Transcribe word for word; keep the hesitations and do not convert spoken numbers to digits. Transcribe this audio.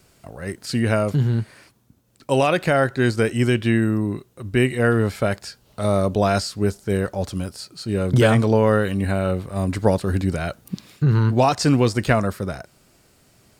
right? So you have mm-hmm. a lot of characters that either do a big area of effect uh, blasts with their ultimates. So you have yeah. Bangalore and you have um, Gibraltar who do that. Mm-hmm. Watson was the counter for that.